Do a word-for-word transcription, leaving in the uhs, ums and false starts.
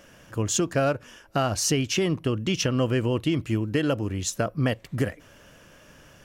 Col Sukkar ha seicentodiciannove voti in più del laburista Matt Gregg.